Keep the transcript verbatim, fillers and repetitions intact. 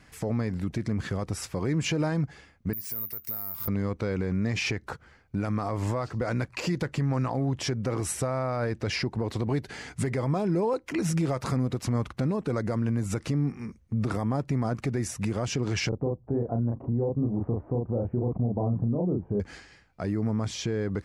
פורמה ידידותית למחירת הספרים שלהם, בניסיון לתת לחנויות האלה נשק למאבק בענקית הקימונאות שדרסה את השוק בארצות הברית, וגרמה לא רק לסגירת חנויות עצמאיות קטנות, אלא גם לנזקים דרמטיים עד כדי סגירה של רשתות ענקיות מבוססות ועשירות כמו בארנס אנד נובל, שהיו ממש